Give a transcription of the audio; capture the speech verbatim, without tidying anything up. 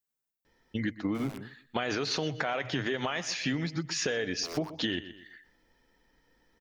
e tudo, mas eu sou um cara que vê mais filmes do que séries. Por quê?